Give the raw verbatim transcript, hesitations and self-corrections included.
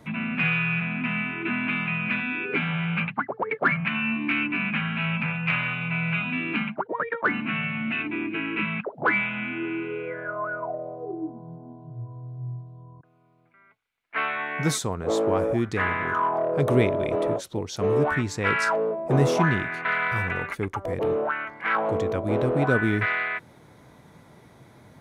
The Sonus Wahoo Demo Board, a great way to explore some of the presets in this unique analog filter pedal. Go to w w w